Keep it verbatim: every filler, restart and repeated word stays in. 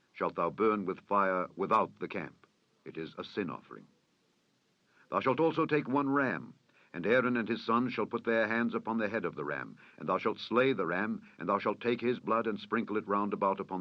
shalt thou burn with fire without the camp. It is a sin offering. Thou shalt also take one ram, and Aaron and his sons shall put their hands upon the head of the ram, and thou shalt slay the ram, and thou shalt take his blood and sprinkle it round about upon